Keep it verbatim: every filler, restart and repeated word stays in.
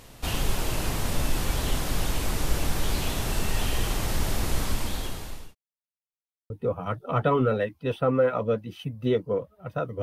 त्यो हट हटाउनलाई त्यो समय अवधि सिद्धिएको अर्थात्